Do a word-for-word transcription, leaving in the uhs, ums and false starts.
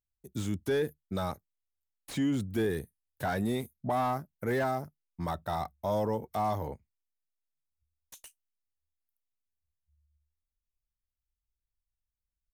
zute na Tuesday ka anyị kparịa maka ọrụ ahụ.